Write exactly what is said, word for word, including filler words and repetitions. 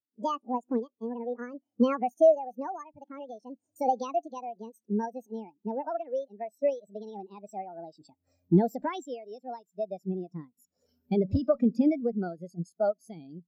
death was poignant, and we're going to read on. Now, verse two, there was no water for the congregation, so they gathered together against Moses and Aaron. Now, what we're going to read in verse three is the beginning of an adversarial relationship. No surprise here, the Israelites did this many a times. And the people contended with Moses and spoke, saying,